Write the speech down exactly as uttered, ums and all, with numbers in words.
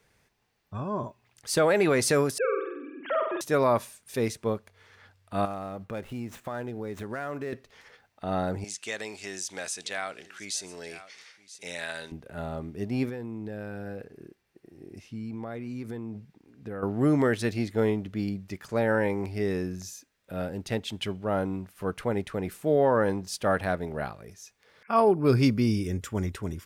Oh. So anyway, so still off Facebook, uh, but he's finding ways around it. Um, he's getting his message out increasingly, and um, it even uh, he might even there are rumors that he's going to be declaring his uh, intention to run for twenty twenty-four and start having rallies. How old will he be in twenty twenty-four?